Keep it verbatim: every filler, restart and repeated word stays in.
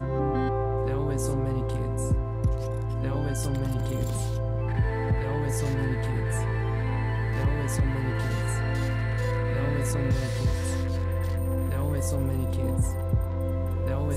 There are always so many kids. There are always so many kids. There are always so many kids. There are always so many kids. There are always so many kids. There are always so many kids. There are always